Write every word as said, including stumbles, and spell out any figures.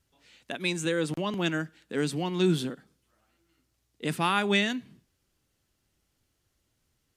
That means there is one winner, there is one loser. If I win,